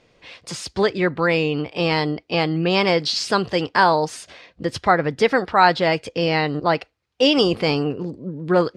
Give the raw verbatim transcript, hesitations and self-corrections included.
to split your brain and and manage something else that's part of a different project, and like anything re-